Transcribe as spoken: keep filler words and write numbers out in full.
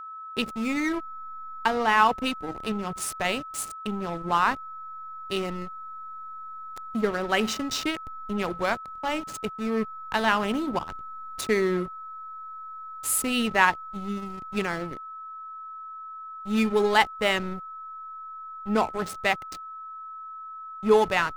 If you allow people in your space, in your life, in your relationship, in your workplace, if you allow anyone to see that you, you know, you will let them not respect your boundaries,